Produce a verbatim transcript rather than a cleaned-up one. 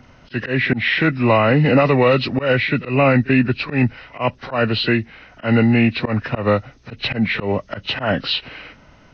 investigation should lie? In other words, where should the line be between our privacy and the need to uncover potential attacks?